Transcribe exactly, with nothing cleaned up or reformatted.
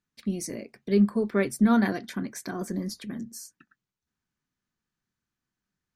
music, but incorporates non-electronic styles and instruments.